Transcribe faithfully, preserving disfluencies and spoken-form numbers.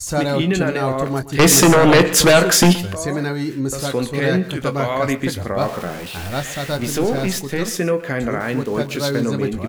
mit ihnen eine Art S N O-Netzwerk sichtbar, das von Kent über Bari bis Prag reicht. Wieso ist S N O kein rein deutsches Phänomen